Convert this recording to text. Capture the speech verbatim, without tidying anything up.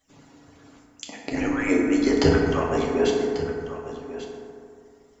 Впервые увидя так много звезд, так много звезд.